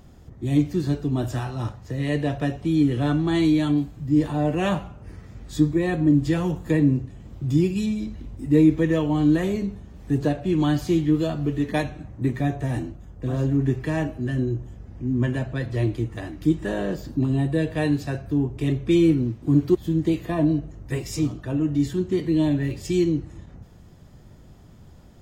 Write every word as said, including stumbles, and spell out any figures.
Yang itu satu masalah. Saya dapati ramai yang diarah supaya menjauhkan diri daripada orang lain, tetapi masih juga berdekat-dekatan, terlalu dekat dan mendapat jangkitan. Kita mengadakan satu kempen untuk suntikan vaksin. Kalau disuntik dengan vaksin,